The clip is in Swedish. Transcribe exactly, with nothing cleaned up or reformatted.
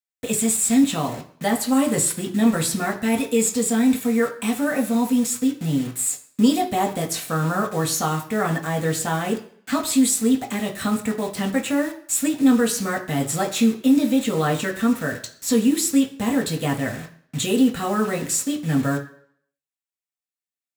is essential. That's why the Sleep Number Smart Bed is designed for your ever-evolving sleep needs. Need a bed that's firmer or softer on either side? Helps you sleep at a comfortable temperature? Sleep Number Smart Beds let you individualize your comfort, so you sleep better together. J D Power ranks Sleep Number